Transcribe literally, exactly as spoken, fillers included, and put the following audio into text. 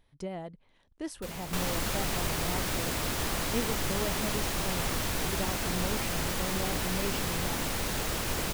dead, this would have no effect on the monster. It would go ahead as planned, without emotion or imagination left.